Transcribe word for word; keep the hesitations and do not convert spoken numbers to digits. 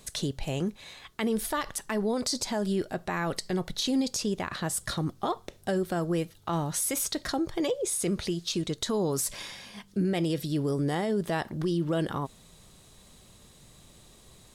keeping. And in fact, I want to tell you about an opportunity that has come up over with our sister company, Simply Tudor Tours. Many of you will know that we run our